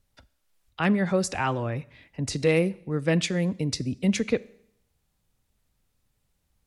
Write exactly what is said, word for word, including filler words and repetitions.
I'm your host, Alloy, and today we're venturing into the intricate